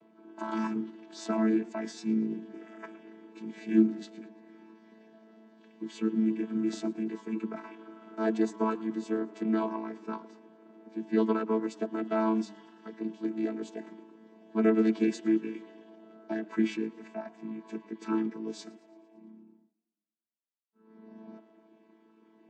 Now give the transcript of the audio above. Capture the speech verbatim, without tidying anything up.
I'm sorry if I seem confused. You've certainly given me something to think about. I just thought you deserved to know how I felt. If you feel that I've overstepped my bounds, I completely understand. Whatever the case may be, I appreciate the fact that you took the time to listen.